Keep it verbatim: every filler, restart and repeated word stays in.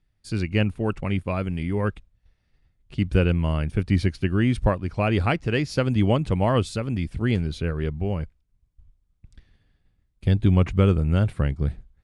This is again four twenty-five in New York. Keep that in mind. fifty-six degrees, partly cloudy. High today, seventy-one. Tomorrow, seventy-three in this area. Boy, can't do much better than that, frankly.